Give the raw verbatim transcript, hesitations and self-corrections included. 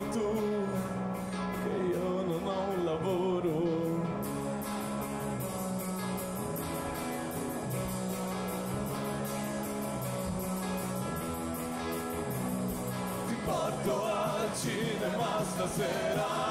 che io non ho un lavoro. Ti porto al cinema stasera.